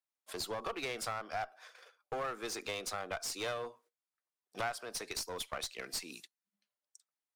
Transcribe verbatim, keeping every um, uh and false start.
as well. Go to Game Time app or visit game time dot co. Last minute tickets, lowest price guaranteed.